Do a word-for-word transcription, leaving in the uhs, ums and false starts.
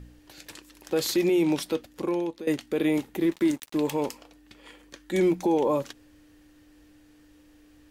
tai sinimustat Pro Taperin gripit tuohon Kym K A